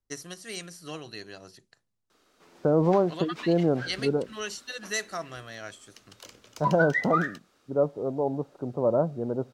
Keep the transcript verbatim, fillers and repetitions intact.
Kesmesi ve yemesi zor oluyor birazcık. Sen o zaman şey sevmiyorsun. Yemek böyle... için uğraşınca bir zevk almaya başlıyorsun. Sen biraz onda, onda sıkıntı var ha. Yemede